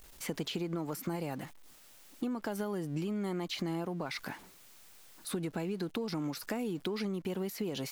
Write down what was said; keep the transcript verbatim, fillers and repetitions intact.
от очередного снаряда. Им оказалась длинная ночная рубашка. Судя по виду, тоже мужская и тоже не первой свежести.